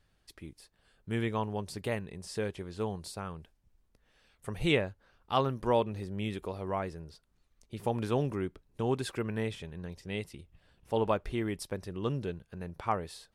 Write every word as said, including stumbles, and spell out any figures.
disputes, moving on once again in search of his own sound. From here, Alan broadened his musical horizons. He formed his own group, No Discrimination, in nineteen eighty, followed by periods spent in London and then Paris,